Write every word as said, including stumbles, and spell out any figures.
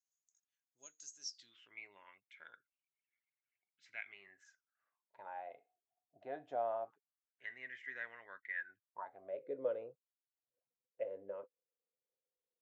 What does this do for me long term? So that means, can I get a job in the industry that I want to work in, where I can make good money and not